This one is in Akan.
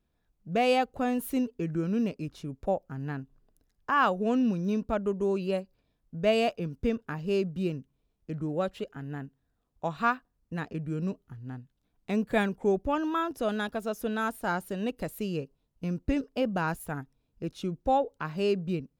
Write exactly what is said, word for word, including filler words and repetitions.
bɛyɛ kwansin aduonu na ekyirpɔ anan a wɔn mu nyimpa dodow yɛ bɛyɛ mpem ahaebien eduowɔtwe anan, ɔha na aduonu anan. Nkran kuropɔn Mountaion n'ankasa so n'asase ne kɛse yɛ mpem ebaasa ekyirpɔ ahaebien